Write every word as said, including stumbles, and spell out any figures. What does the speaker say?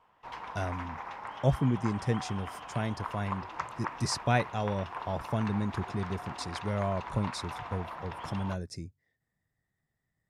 um, often with the intention of trying to find, despite our, our fundamental clear differences, where are our points of, of, of commonality.